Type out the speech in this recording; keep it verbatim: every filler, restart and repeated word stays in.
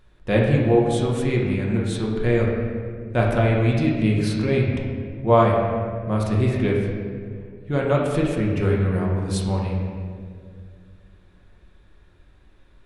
Then he walked so feebly and looked so pale that I immediately exclaimed, "Why, Master Heathcliff, you are not fit for enjoying a ramble this morning."